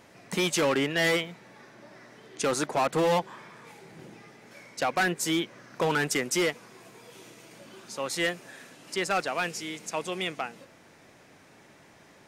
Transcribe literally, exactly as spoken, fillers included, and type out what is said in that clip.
T 九十 A 九十垮脱，搅拌机功能简介。首先介绍搅拌机操作面板。